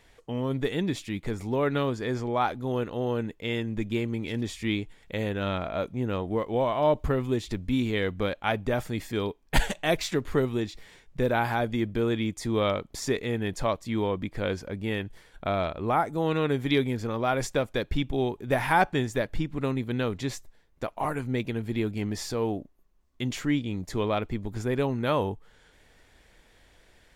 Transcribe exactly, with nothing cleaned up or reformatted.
on the industry, because Lord knows there's a lot going on in the gaming industry, and uh you know we're, we're all privileged to be here, but I definitely feel extra privileged that I have the ability to uh sit in and talk to you all, because again, uh, a lot going on in video games and a lot of stuff that people that happens that people don't even know. Just the art of making a video game is so intriguing to a lot of people because they don't know